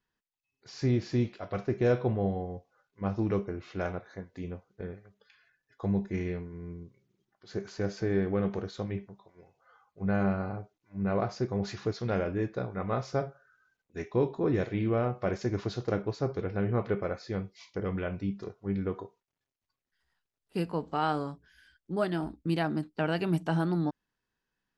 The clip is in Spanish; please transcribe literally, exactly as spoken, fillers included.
Sí, sí, aparte queda como más duro que el flan argentino. Eh, es como que mm, se, se hace, bueno, por eso mismo, como una, una base, como si fuese una galleta, una masa de coco y arriba parece que fuese otra cosa, pero es la misma preparación, pero en blandito, es muy loco. Qué copado. Bueno, mira, me- la verdad que me estás dando un